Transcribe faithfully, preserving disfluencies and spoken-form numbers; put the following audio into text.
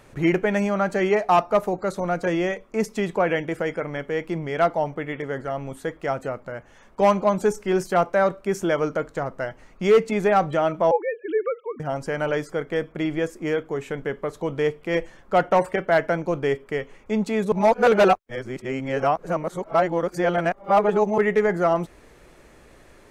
भीड़ पे नहीं होना चाहिए, आपका फोकस होना चाहिए इस चीज को आइडेंटिफाई करने पे कि मेरा कॉम्पिटिटिव एग्जाम मुझसे क्या चाहता है, कौन कौन से स्किल्स चाहता है और किस लेवल तक चाहता है। ये चीजें आप जान पाओगे सिलेबस को ध्यान से एनालाइज करके, प्रीवियस ईयर क्वेश्चन पेपर्स को देख के, कट ऑफ के पैटर्न को देख के, इन चीजों कॉम्पिटिटिव एग्जाम